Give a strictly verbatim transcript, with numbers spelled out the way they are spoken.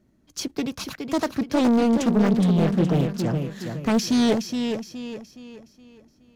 칩들이 타닥타닥 붙어있는 조그만 동네에 불과했죠. 당시